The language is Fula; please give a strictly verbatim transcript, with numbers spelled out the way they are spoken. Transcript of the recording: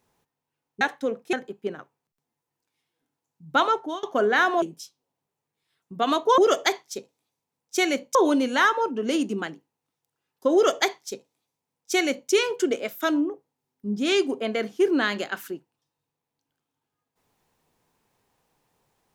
dartol kel e pinal. Bamako ko laamorji. Bamako wuro ɗacce cele to woni laamordu leydi Mali. Ko wuro ɗacce cele tengtude e fannu njeygu e nder hirnaange Afrique.